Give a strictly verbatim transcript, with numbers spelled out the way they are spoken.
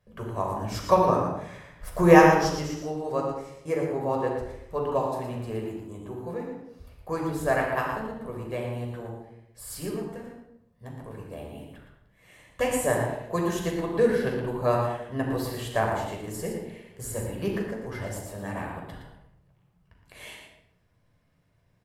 духовна школа, в която ще школуват и ръководят подготвените елитни духове, които са ръката на провидението, силата на провидението. Те са, които ще поддържат духа на посвещаващите се за великата божествена работа.